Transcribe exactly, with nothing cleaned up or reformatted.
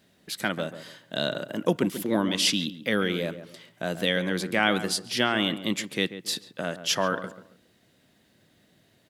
there's kind of a uh, an open form-ishy area uh, there, and there's a guy with this giant, intricate uh, chart of